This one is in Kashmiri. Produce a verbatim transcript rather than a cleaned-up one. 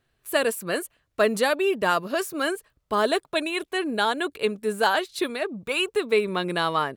سرس منٛز پنجابی ڈھاباہس منٛز پالک پنیر تہٕ نانُک امتزاج چھ مےٚ بیٚیہ تہ بیٚیہ منٛگناوان۔